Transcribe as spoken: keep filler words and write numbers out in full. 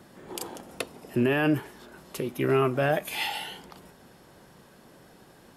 And then take you around back.